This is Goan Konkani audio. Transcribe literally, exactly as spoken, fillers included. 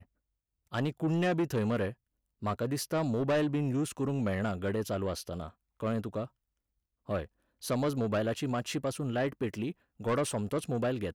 आनी कुडण्या बी थंय मरे, म्हाका दिसता मोबायल बीन यूज करूंक मेळना गडे चालू आसतना, कळ्ळें तुका? हय, समज मोबायलाची मातशी पासून लायट पेटली, गडो सोमतोच मोबायल घेत.